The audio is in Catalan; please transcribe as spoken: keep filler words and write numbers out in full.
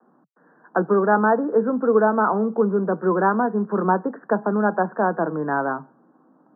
El programari és un programa o un conjunt de programes informàtics que fan una tasca determinada.